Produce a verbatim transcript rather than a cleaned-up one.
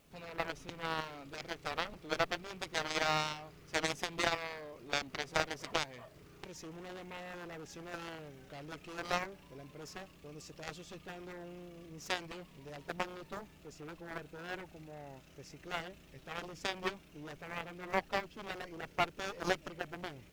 La vecina del restaurante estuviera pendiente que había, se había incendiado la empresa de reciclaje. Recibimos una llamada de la vecina de Carlos aquí del lado, de la empresa, donde se estaba suscitando un incendio de alta magnitud que sirve como vertedero, como reciclaje. Estaba el incendio y ya estaban agarrando los cauchos y la, y la parte eléctrica también.